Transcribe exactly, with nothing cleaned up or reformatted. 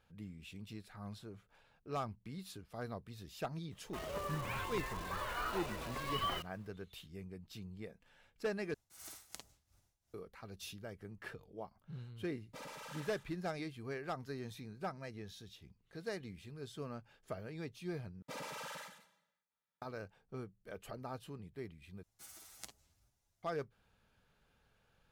旅行其实常常是让彼此发现到彼此相异处。为什么呢？因为旅行是一件很难得的体验跟经验，在那个有他的期待跟渴望，嗯，所以你在平常也许会让这件事情让那件事情，可是在旅行的时候呢，反而因为机会很大的呃传达出你对旅行的发觉